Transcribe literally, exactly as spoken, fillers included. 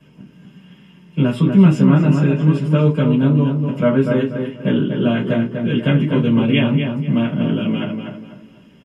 En las últimas semanas hemos estado caminando a través del de el, la, el cántico de María, ma, la, ma,